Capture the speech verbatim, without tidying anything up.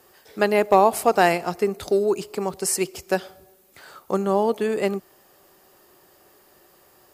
Men jeg ba for deg at din tro ikke måtte svikte. Og når du en